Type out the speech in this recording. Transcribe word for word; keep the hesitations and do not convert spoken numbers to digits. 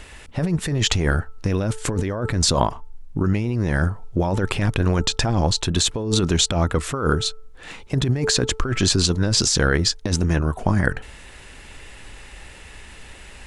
Having finished here, they left for the Arkansas, remaining there while their captain went to Taos to dispose of their stock of furs and to make such purchases of necessaries as the men required.